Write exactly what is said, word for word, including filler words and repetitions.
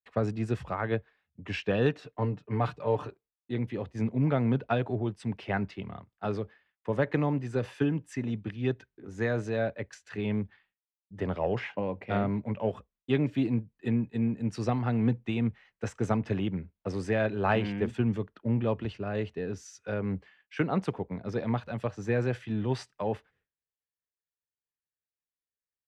quasi diese Frage gestellt und macht auch irgendwie auch diesen Umgang mit Alkohol zum Kernthema. Also, vorweggenommen, dieser Film zelebriert sehr, sehr extrem den Rausch, Okay. ähm, und auch irgendwie in in in in Zusammenhang mit dem das gesamte Leben. Also, sehr leicht. Der Mhm. Film wirkt unglaublich leicht. Er ist, ähm, schön anzugucken. Also, er macht einfach sehr, sehr viel Lust auf